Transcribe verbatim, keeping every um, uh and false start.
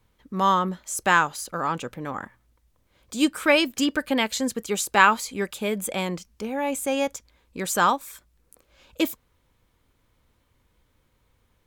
mom, spouse, or entrepreneur? Do you crave deeper connections with your spouse, your kids, and, dare I say it, yourself? If